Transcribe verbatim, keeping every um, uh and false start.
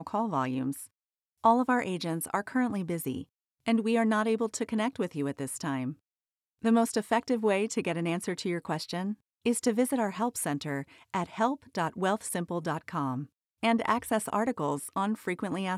call volumes. All of our agents are currently busy, and we are not able to connect with you at this time. The most effective way to get an answer to your question is to visit our Help Center at help dot wealthsimple dot com and access articles on frequently asked